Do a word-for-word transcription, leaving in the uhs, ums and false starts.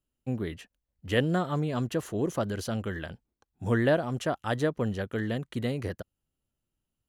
language, जेन्ना आमी आमच्या फोर फादर्सांकडल्यान, म्हणल्यार आमच्या आज्या पणज्या कडल्यान कितेंय घेता